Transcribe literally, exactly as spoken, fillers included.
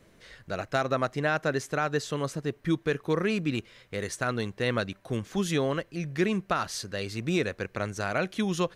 Dalla tarda mattinata le strade sono state più percorribili e, restando in tema di confusione, il Green Pass da esibire per pranzare al chiuso